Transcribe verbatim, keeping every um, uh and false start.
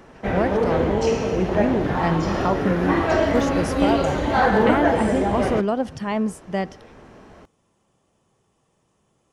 worked on with you, and how can we push this further? And I think also a lot of times that